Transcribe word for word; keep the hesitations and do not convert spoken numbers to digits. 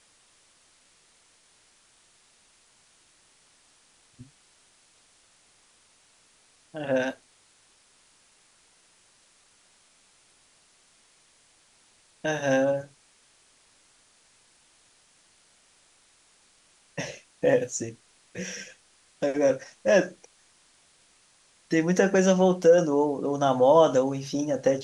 É, aham, é, sim. Agora, é, tem muita coisa voltando, ou, ou na moda, ou enfim, até